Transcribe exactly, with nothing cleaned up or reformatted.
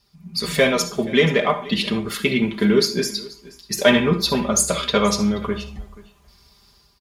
Sofern das Problem der Abdichtung befriedigend gelöst ist, ist eine Nutzung als Dachterrasse möglich.